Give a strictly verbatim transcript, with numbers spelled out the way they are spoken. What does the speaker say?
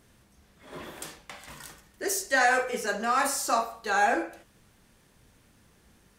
This dough is a nice soft dough.